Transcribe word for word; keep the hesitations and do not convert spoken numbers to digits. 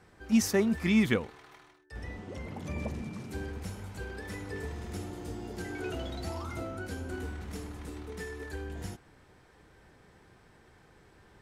Isso é incrível!